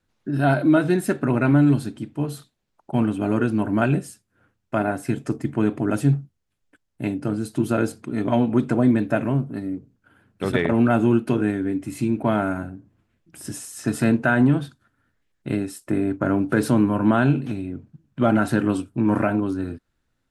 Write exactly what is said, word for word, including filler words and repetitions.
La- más bien se programan los equipos con los valores normales para cierto tipo de población. Entonces tú sabes, eh, vamos, voy- te voy a inventar, ¿no? Eh, quizá para Ok, un adulto de veinticinco a se- sesenta años, este, para un peso normal, eh, van a ser los, unos rangos